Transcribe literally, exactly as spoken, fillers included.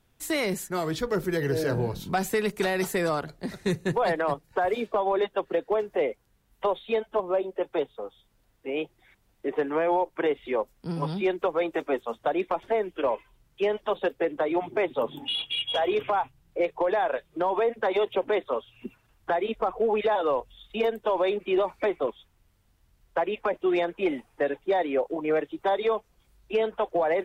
No, yo prefería que lo seas vos. Va a ser esclarecedor. Bueno, tarifa boleto frecuente, doscientos veinte pesos, ¿sí? Es el nuevo precio, uh-huh. doscientos veinte pesos. Tarifa centro, ciento setenta y un pesos. Tarifa escolar, noventa y ocho pesos. Tarifa jubilado, ciento veintidós pesos. Tarifa estudiantil, terciario, universitario, ciento